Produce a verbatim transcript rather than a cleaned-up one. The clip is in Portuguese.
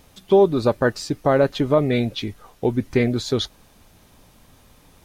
todos a participar ativamente, obtendo seus